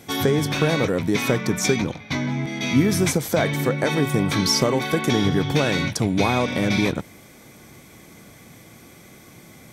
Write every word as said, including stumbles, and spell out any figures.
phase parameter of the affected signal. Use this effect for everything from subtle thickening of your playing to wild ambient